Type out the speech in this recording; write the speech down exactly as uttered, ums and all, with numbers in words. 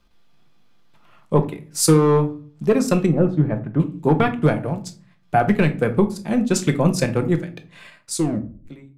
Okay, so there is something else you have to do. Go back to add-ons, Pabbly Connect webhooks, and just click on send on event. So